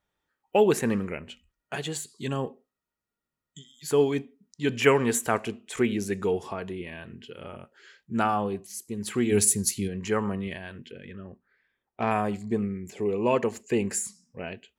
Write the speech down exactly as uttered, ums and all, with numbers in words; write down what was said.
Always an immigrant. I just, you know, so it your journey started three years ago, Hadi, and uh, now it's been three years since you in Germany, and uh, you know, uh, you've been through a lot of things, right?